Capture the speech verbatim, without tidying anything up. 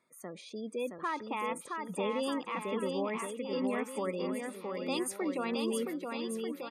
So she did so podcast, she did podcast, dating after divorce in your forties. Thanks for joining me.